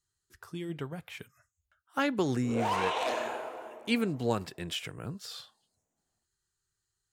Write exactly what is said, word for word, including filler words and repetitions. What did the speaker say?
clear direction. I believe that even blunt instruments